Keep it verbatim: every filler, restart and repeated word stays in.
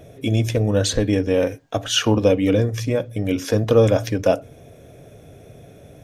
inician una serie de absurda violencia en el centro de la ciudad.